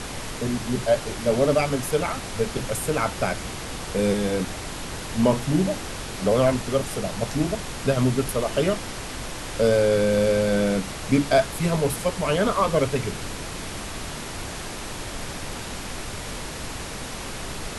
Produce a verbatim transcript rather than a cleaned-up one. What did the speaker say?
ال- يبقى لو انا بعمل سلعه بتبقى السلعه بتاعتي آه، مطلوبه. لو انا بعمل تجاره سلعه مطلوبه لها مده صلاحيه، آه، بيبقى فيها مواصفات معينه اقدر اتاجر بيها.